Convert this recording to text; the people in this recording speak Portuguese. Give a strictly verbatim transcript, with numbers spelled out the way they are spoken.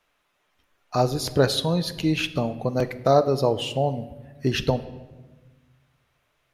As expressões que estão conectadas ao sono estão